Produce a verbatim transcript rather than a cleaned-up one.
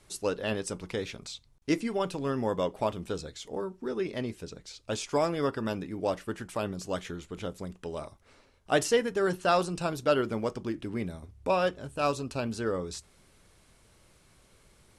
slit and its implications. If you want to learn more about quantum physics, or really any physics, I strongly recommend that you watch Richard Feynman's lectures, which I've linked below. I'd say that they're a thousand times better than What the Bleep Do We Know, but a thousand times zero is